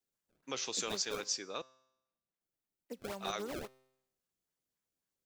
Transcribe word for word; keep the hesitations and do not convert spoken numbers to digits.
Mas funciona sem eletricidade? Aquilo é uma água.